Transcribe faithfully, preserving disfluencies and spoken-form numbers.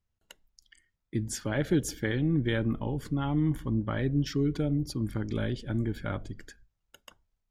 In Zweifelsfällen werden Aufnahmen von beiden Schultern zum Vergleich angefertigt.